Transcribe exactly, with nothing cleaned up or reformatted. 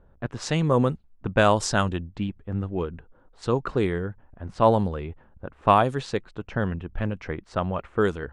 At the same moment the bell sounded deep in the wood, so clear and solemnly that five or six determined to penetrate somewhat further.